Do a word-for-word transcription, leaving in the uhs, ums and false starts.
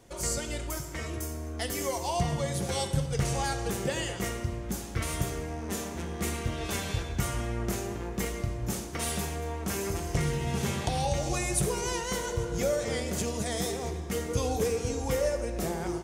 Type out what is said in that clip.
Sing it with me, and you are always welcome to clap and dance. Always wear your angel hair the way you wear it now.